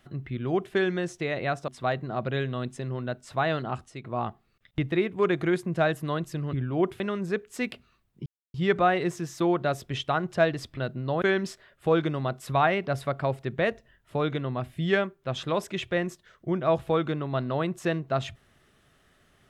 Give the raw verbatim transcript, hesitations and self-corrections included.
ein Pilotfilm ist, der erst am zweiten April neunzehnhundertzweiundachtzig war. Gedreht wurde größtenteils neunzehnhundertfünfundsiebzig. Hierbei ist es so, dass Bestandteil des neuen Films Folge Nummer zwei, das verkaufte Bett, Folge Nummer vier, das Schlossgespenst und auch Folge Nummer neunzehn, das